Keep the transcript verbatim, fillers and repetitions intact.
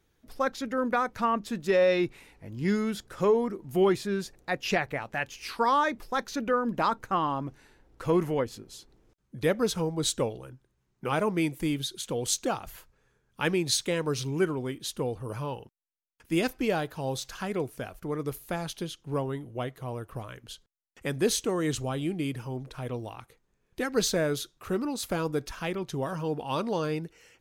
Plexiderm dot com today and use code VOICES at checkout. That's try Plexiderm dot com, code VOICES. Deborah's home was stolen. No, I don't mean thieves stole stuff. I mean scammers literally stole her home. The F B I calls title theft one of the fastest growing white-collar crimes. And this story is why you need Home Title Lock. Deborah says criminals found the title to our home online